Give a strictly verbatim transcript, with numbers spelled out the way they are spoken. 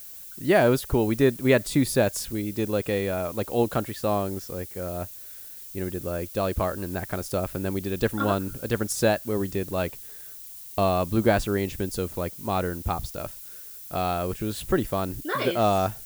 Yeah, it was cool. We did. We had two sets. We did like a uh, like old country songs, like uh, you know, we did like Dolly Parton and that kind of stuff, and then we did a different uh-huh. one, a different set where we did like uh, bluegrass arrangements of like modern pop stuff, uh, which was pretty fun. Nice. Uh,